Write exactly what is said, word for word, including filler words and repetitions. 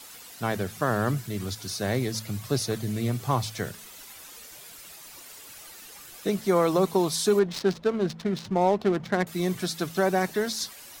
Neither firm, needless to say, is complicit in the imposture. Think your local sewage system is too small to attract the interest of threat actors?